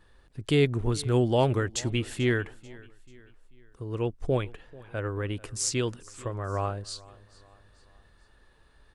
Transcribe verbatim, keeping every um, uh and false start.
The gig was no longer to be feared. The little point had already concealed it from our eyes.